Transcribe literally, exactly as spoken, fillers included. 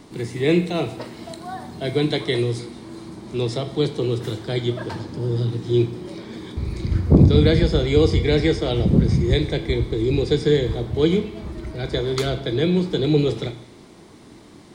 Presidenta, da cuenta que nos, nos ha puesto nuestra calle por todo Jardín. Entonces, gracias a Dios y gracias a la presidenta que pedimos ese apoyo, gracias a Dios ya tenemos, tenemos nuestra